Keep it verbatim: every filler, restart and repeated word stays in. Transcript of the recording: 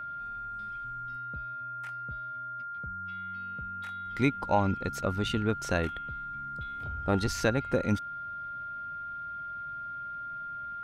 Click on its official website. Now just select the